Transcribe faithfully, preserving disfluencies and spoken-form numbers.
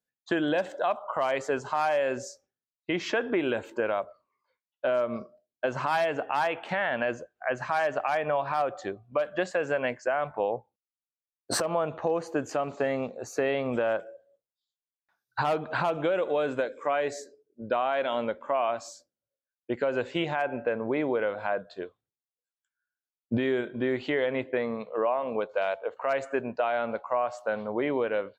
to lift up Christ as high as he should be lifted up, um, as high as I can, as, as high as I know how to. But just as an example, someone posted something saying that how, how good it was that Christ died on the cross, because if he hadn't, then we would have had to. Do you, do you hear anything wrong with that? If Christ didn't die on the cross, then we would have